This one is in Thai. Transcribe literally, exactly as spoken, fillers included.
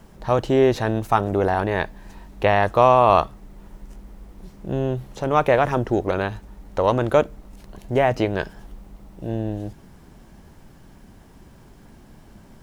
เท่าที่ฉันฟังดูแล้วเนี่ยแกก็อืมฉันว่าแกก็ทำถูกแล้วนะแต่ว่ามันก็แย่จริงอ่ะอืม